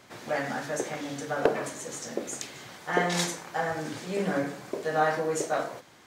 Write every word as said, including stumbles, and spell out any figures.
when I first came in development assistance. And um, you know that I've always felt